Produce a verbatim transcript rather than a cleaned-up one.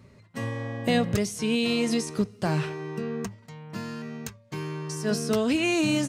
Eu preciso escutar seu sorriso